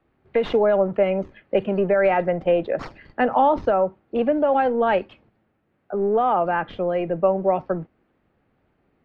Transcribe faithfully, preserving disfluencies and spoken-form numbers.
fish oil and things, they can be very advantageous. And also, even though I like, I love actually the bone broth for